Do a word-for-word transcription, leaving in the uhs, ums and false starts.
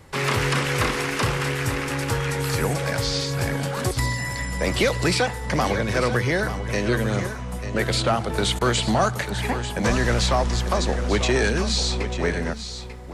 Thank you. Lisa, come on, we're going to head over here, and you're going to make a stop at this first mark, and then you're going to solve this puzzle, which is waiting.